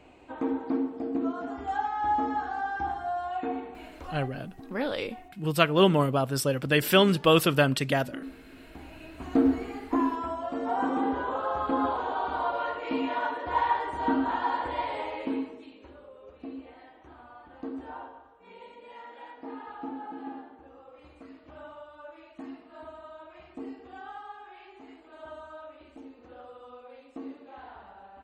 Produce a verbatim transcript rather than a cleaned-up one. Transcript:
I read. Really? We'll talk a little more about this later, but they filmed both of them together.